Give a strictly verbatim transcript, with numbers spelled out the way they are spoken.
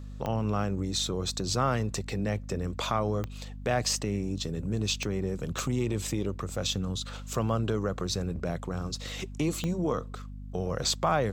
online resource designed to connect and empower backstage and administrative and creative theater professionals from underrepresented backgrounds. If you work or aspire